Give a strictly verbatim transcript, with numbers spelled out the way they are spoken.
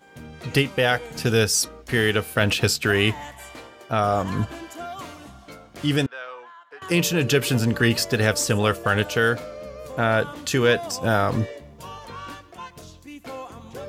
date back to this period of French history. Um, even though ancient Egyptians and Greeks did have similar furniture uh, to it. Um,